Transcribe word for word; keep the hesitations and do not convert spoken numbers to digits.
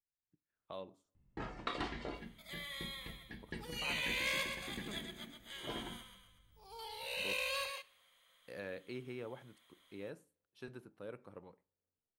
خالص. باختصار تعالى بص. آه ايه هي وحدة قياس شدة التيار الكهربائي؟